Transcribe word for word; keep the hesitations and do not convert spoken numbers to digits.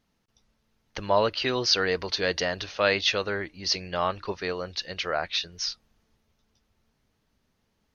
The molecules are able to identify each other using non-covalent interactions.